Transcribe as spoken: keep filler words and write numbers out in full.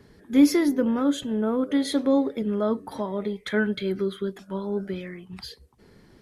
This is most noticeable in low-quality turntables with ball bearings.